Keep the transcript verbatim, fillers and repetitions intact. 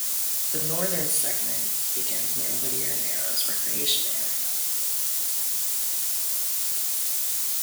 The northern segment begins near Whittier Narrows Recreation Area.